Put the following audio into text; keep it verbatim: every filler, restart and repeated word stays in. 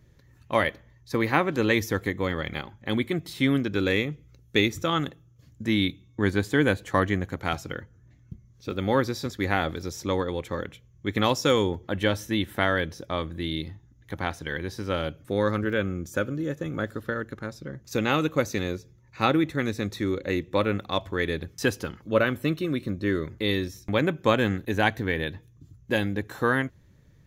All right, so we have a delay circuit going right now, and we can tune the delay based on the resistor that's charging the capacitor. So the more resistance we have is the slower it will charge. We can also adjust the farads of the capacitor. This is a four hundred seventy, I think, microfarad capacitor. So now the question is, how do we turn this into a button operated system? What I'm thinking we can do is when the button is activated, then the current